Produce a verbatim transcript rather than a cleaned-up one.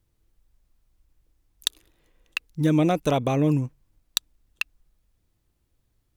Nya mana tara balonu.